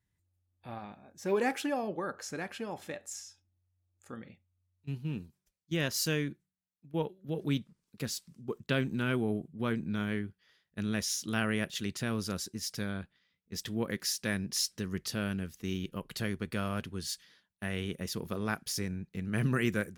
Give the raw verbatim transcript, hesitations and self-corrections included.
Uh, so it actually all works. It actually all fits for me. Mm-hmm. Yeah. So what what we I guess don't know or won't know unless Larry actually tells us is to is to what extent the return of the October Guard was a, a sort of a lapse in, in memory that